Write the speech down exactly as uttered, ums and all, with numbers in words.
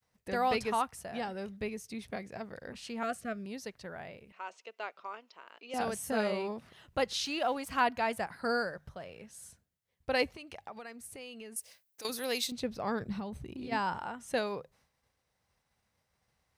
The they're biggest, all toxic. Yeah, the biggest douchebags ever. She has to have music to write. Has to get that content. Yeah. So it's so like, but she always had guys at her place. But I think what I'm saying is those relationships aren't healthy. Yeah. So